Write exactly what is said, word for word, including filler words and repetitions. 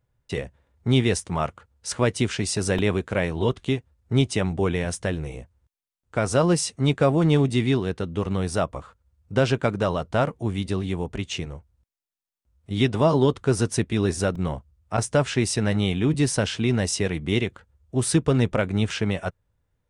Те, невест Марк, схватившийся за левый край лодки, ни тем более остальные. Казалось, никого не удивил этот дурной запах, даже когда Лотар увидел его причину. Едва лодка зацепилась за дно, оставшиеся на ней люди сошли на серый берег, усыпанный прогнившими от